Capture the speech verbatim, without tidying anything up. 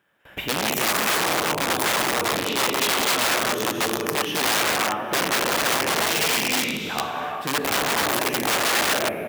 平常是啊，哈，就是